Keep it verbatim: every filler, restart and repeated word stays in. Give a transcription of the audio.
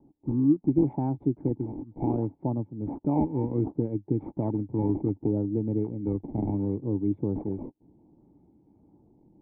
Do you, do they have to create the entire funnel from the start, or is there a good starting place if they are limited in their time or, or resources?